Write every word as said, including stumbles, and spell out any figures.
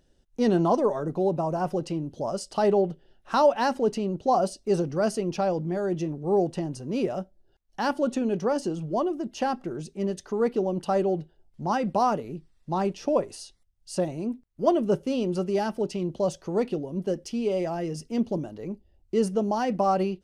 In another article about Aflatoxin Plus, titled How Aflatoxin Plus is Addressing Child Marriage in Rural Tanzania, Aflatoon addresses one of the chapters in its curriculum titled My Body, My Choice, saying, one of the themes of the Aflatoxin Plus curriculum that T A I is implementing is the My Body,